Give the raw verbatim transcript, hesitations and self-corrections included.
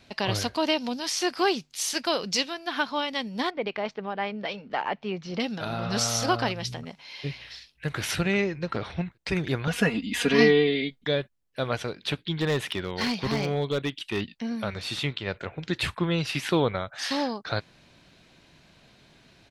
だからはい。そこでものすごい、すごい、自分の母親なんなんで理解してもらえないんだっていうジレンマがものすごくあありましたね。ー、え、なんかそれ、なんか本当に、いや、まさにそはい、れが、あ、まあ、そう直近じゃないですけど、はい、子はい。供ができて、あの、うん。思春期になったら本当に直面しそうなそう。感